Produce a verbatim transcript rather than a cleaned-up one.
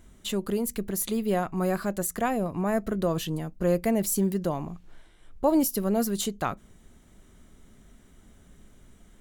що українське прислів'я «Моя хата з краю» має продовження, про яке не всім відомо. Повністю воно звучить так.